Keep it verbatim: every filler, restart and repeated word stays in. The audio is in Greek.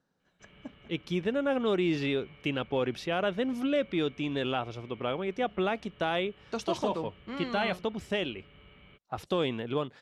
Εκεί δεν αναγνωρίζει την απόρριψη, άρα δεν βλέπει ότι είναι λάθος αυτό το πράγμα, γιατί απλά κοιτάει το στόχο, το στόχο. Mm. Κοιτάει αυτό που θέλει. Αυτό είναι. Λοιπόν,